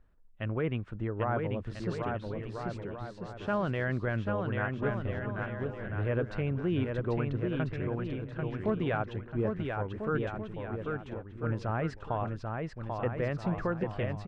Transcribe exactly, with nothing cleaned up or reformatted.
and waiting for the arrival of his sisters. Shall and Aaron Granville were not with him. They had obtained leave to go into the country for the object we had before referred to, when his eyes caught, advancing toward the king,